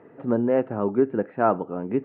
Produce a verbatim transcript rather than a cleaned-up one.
تمنيتها وقلت لك سابقا، قلت